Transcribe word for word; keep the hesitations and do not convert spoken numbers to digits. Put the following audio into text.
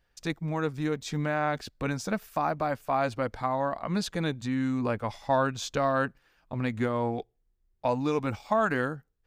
stick more to V O two max, but instead of five by fives by power, I'm just going to do like a hard start. I'm going to go a little bit harder